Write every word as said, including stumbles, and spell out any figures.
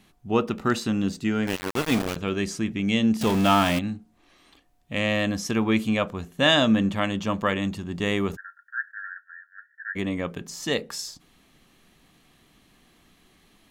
what the person is doing that you're living with. Are they sleeping in till nine? And instead of waking up with them and trying to jump right into the day with getting up at six.